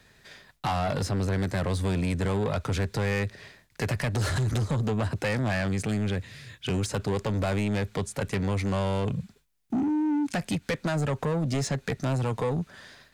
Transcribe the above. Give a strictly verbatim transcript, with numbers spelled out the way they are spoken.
A samozrejme ten rozvoj lídrov, akože to je, to je taká dl- dlhodobá téma. Ja myslím, že, že už sa tu o tom bavíme v podstate možno mm, takých pätnásť rokov, desať pätnásť rokov.